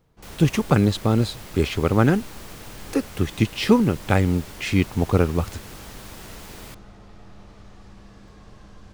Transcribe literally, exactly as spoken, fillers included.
تُہۍ چھِو پننِس پانس پیشور ونان تہٕ تُہۍ تہِ چھِو نہٕ ٹایم شیٹ مقرر وقتہٕ